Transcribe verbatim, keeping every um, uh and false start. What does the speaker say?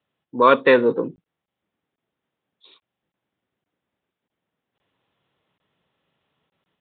बहुत तेज हो तुम।